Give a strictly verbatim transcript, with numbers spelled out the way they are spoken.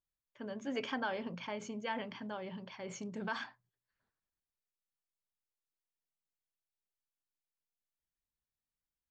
可能自己看到也很开心，家人看到也很开心，对吧？